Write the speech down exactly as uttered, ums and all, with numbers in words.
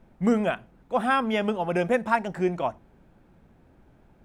มึงอ่ะก็ห้ามเมียมึงออกมาเดินเพ่นพ่านกลางคืนก่อน